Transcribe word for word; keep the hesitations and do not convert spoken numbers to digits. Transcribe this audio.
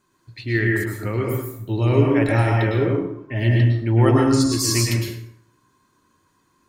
appeared for both Blow at High Dough and New Orleans is Sinking.